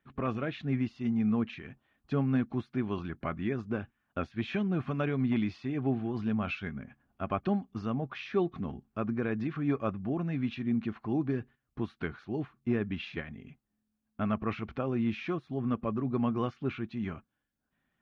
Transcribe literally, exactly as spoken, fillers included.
В прозрачной весенней ночи темные кусты возле подъезда, освещенную фонарем Елисееву возле машины, а потом замок щелкнул, отгородив ее от бурной вечеринки в клубе, пустых слов и обещаний. Она прошептала еще, словно подруга могла слышать ее.